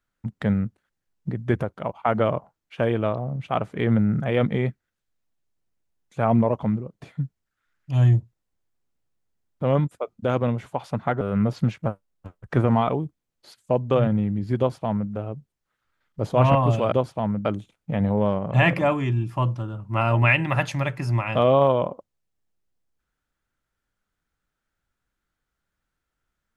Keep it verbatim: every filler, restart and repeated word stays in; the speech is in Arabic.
ممكن جدتك او حاجه شايله مش عارف ايه من ايام ايه، تلاقي عامله رقم دلوقتي. ايوه. تمام. فالذهب انا بشوفه احسن حاجه، الناس مش مركزه معاه قوي. بس الفضه يعني بيزيد اسرع من الذهب، بس هو عشان فلوسه اه، قد اسرع من الذهب يعني هو. هاك قوي الفضة ده، مع ومع ان ما حدش مركز معاه. اه